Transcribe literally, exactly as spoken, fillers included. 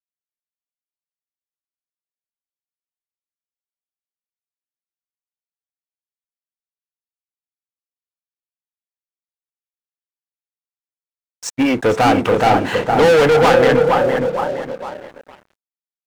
Sí, total, total, total. No, bueno, Juan, bueno, Juan, bueno, Juan, bueno, Juan.